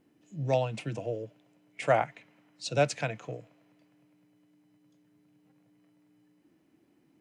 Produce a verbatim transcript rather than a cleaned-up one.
rolling through the whole track. So that's kind of cool.